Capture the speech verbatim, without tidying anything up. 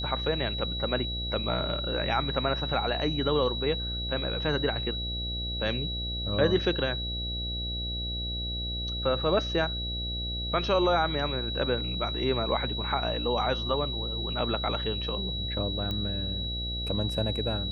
حرفيا يعني. طب انت مالي، طب ما يا عم طب انا اسافر على اي دوله اوروبيه فاهم، يبقى فيها تقدير على كده فاهمني. فهي دي اه الفكره يعني. ف- فبس يعني، فان شاء الله يا عم يا عم نتقابل بعد ايه ما الواحد يكون حقق اللي هو عايزه دون، و- ونقابلك على خير ان شاء الله. ان شاء الله يا عم، كمان سنة كده